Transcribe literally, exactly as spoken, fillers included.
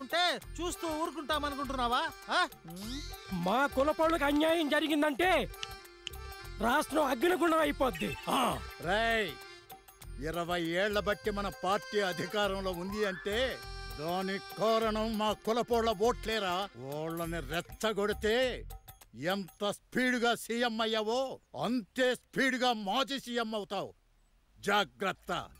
ఉంటే చూస్తూ ఊరుకుంటామనుకుంటున్నావా? మా కులపోళ్ళకి అన్యాయం జరిగిందంటే రాష్ట్రం అగ్నిగుండం అయిపోద్ది. రేయ్, ఇరవై ఏళ్ల బట్టి మన పార్టీ అధికారంలో ఉంది అంటే దానికి కారణం మా కులపోళ్ళ ఓట్లేరా. వాళ్ళని రెచ్చగొడితే ఎంత స్పీడ్గా సీఎం అయ్యావో అంతే స్పీడ్గా మాజీ సీఎం అవుతావు. జాగ్రత్త.